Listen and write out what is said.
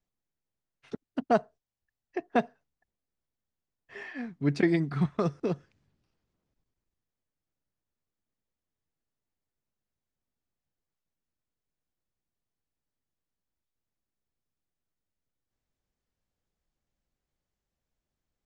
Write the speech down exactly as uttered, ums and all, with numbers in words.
Mucho que incómodo.